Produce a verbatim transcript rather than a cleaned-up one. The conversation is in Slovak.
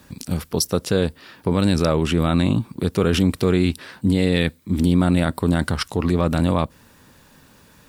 v podstate pomerne zaužívaný. Je to režim, ktorý nie je vnímaný ako nejaká škodlivá daňová